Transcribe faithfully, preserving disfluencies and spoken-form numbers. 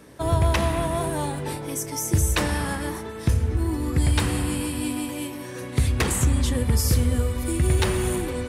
Oh, est-ce que c'est ça, mourir? Et si je veux survivre?